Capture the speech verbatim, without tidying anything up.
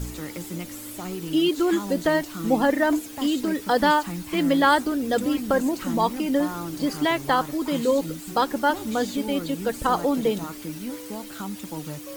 ईद उल फितर, मुहर्रम, ईद उल अधा ते मिलाद उन नबी प्रमुख मौके न जिसलै टापू दे लोक बक्ख-बक्ख मस्जिदें च कट्ठा होंदे न।